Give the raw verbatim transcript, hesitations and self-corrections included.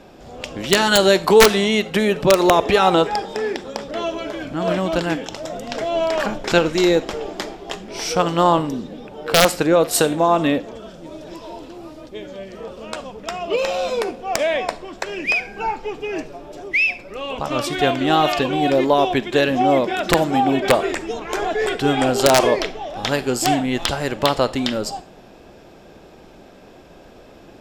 Vjen edhe goli i dytë për Llapianët në minutën e katërdhjetë. Shënon Kastriot Selmani. Paraqitja mjaft e mirë e Llapit deri në këto minuta. dy me zero dhe gëzimi i Tahir Batatinës.